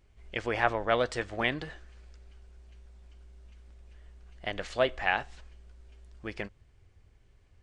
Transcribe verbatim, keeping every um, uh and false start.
If we have a relative wind and a flight path, we can